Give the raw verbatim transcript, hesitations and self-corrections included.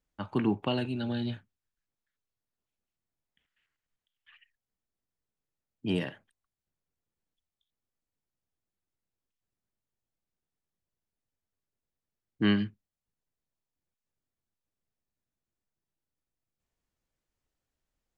Aku lupa lagi namanya. Iya. Hmm.